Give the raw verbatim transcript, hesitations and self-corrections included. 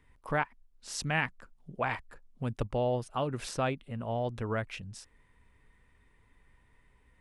Crack, smack, whack went the balls out of sight in all directions.